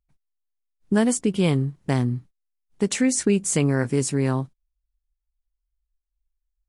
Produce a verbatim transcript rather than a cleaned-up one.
Let us begin, then. The true sweet singer of Israel.